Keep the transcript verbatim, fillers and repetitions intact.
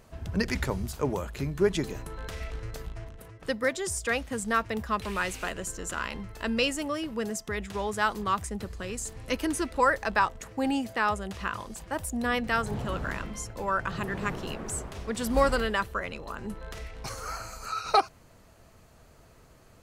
and it becomes a working bridge again. The bridge's strength has not been compromised by this design. Amazingly, when this bridge rolls out and locks into place, it can support about twenty thousand pounds. That's nine thousand kilograms, or one hundred hakims, which is more than enough for anyone.